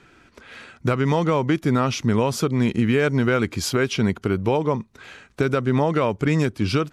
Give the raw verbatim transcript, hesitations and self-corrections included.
Da bi mogao biti naš milosrdni i vjerni veliki svećenik pred Bogom, te da bi mogao prinijeti žrtvu